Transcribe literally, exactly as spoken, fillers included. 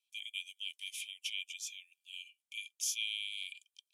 But, you know, there might be a few changes here and there. But uh,